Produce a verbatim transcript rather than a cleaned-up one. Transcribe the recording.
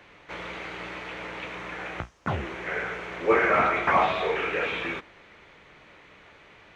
Would it not be possible to just do